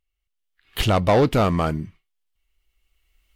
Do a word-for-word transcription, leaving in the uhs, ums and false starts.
Klabautermann